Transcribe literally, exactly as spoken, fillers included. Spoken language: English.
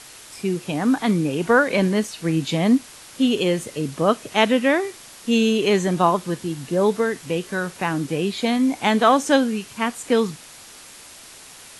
to him, a neighbor in this region. He is a book editor. He is involved with the Gilbert Baker Foundation and also the Catskills